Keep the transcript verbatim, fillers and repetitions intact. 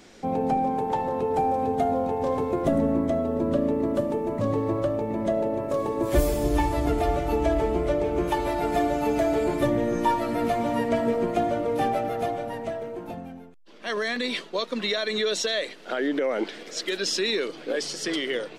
Hi, Randy. Welcome to Yachting U S A. How you doing? It's good to see you. Nice to see you here.